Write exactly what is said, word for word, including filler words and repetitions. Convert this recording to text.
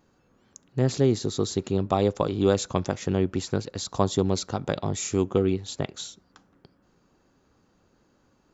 Nestle is also seeking a buyer for its U S confectionery business as consumers cut back on sugary snacks